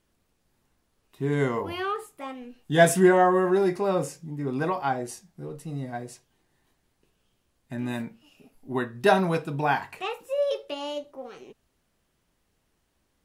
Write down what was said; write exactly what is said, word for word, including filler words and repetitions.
two. We're almost done. Yes, we are. We're really close. You can do a little eyes, little teeny eyes. And then we're done with the black. That's a big one.